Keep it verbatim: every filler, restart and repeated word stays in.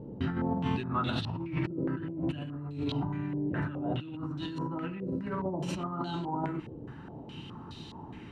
de maladie, la nuit, quatre-vingt-douze, dix, sans la moindre.